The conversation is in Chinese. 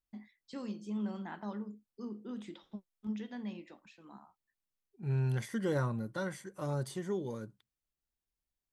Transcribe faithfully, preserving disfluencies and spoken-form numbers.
就已经能拿到录录录取通知的那一种，是吗？嗯，是这样的，但是呃，其实我